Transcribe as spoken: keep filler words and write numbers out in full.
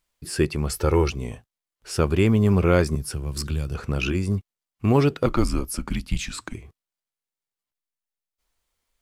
с этим осторожнее. Со временем разница во взглядах на жизнь может оказаться критической.